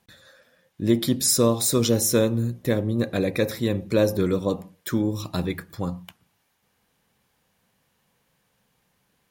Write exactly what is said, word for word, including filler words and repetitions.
L'équipe Saur Sojasun termine à la quatrième place de l'Europe Tour avec points.